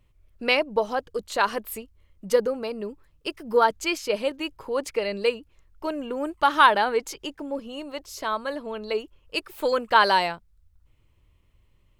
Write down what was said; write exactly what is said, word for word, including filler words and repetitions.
ਮੈਂ ਬਹੁਤ ਉਤਸ਼ਾਹਿਤ ਸੀ ਜਦੋਂ ਮੈਨੂੰ ਇੱਕ ਗੁਆਚੇ ਸ਼ਹਿਰ ਦੀ ਖੋਜ ਕਰਨ ਲਈ ਕੁਨ ਲੂਨ ਪਹਾੜਾਂ ਵਿੱਚ ਇੱਕ ਮੁਹਿੰਮ ਵਿੱਚ ਸ਼ਾਮਲ ਹੋਣ ਲਈ ਇੱਕ ਫੋਨ ਕਾਲ ਆਇਆ।